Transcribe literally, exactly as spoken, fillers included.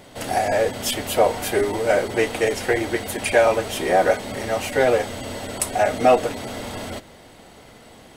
uh, to talk to uh, V K three Victor Charlie Sierra in Australia, uh, Melbourne.